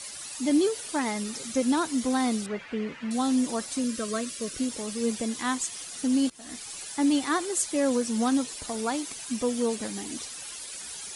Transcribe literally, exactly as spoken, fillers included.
The new friend did not blend with the one or two delightful people who had been asked to meet her, and the atmosphere was one of polite bewilderment.